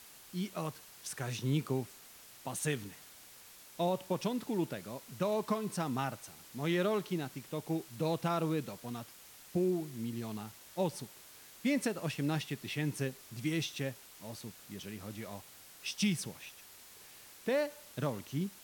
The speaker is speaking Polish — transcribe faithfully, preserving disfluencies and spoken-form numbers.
i od wskaźników pasywnych. Od początku lutego do końca marca moje rolki na TikToku dotarły do ponad pół miliona osób. pięćset osiemnaście tysięcy dwieście osób, jeżeli chodzi o ścisłość. Te rolki